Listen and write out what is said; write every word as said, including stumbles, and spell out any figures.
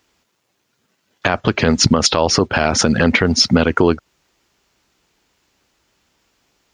Applicants must also pass an entrance medical exam.